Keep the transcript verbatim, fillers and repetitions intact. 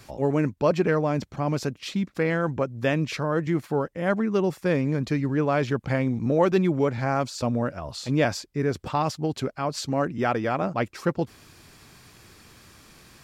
Or when budget airlines promise a cheap fare but then charge you for every little thing until you realize you're paying more than you would have somewhere else. And yes, it is possible to outsmart yada yada like triple